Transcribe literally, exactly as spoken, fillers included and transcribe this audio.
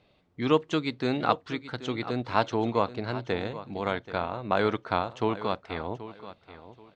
유럽 쪽이든 아프리카 쪽이든 다 좋은 것 같긴 한데 뭐랄까 마요르카 좋을 것 같아요.